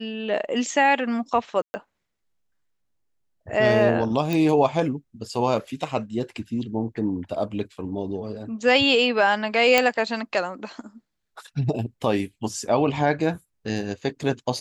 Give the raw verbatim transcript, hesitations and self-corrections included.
السعر المخفض ده. أه آه، والله هو حلو، بس هو في تحديات كتير ممكن تقابلك في الموضوع يعني. زي ايه بقى؟ انا جايه لك عشان الكلام ده. طيب بص، أول حاجة آه، فكرة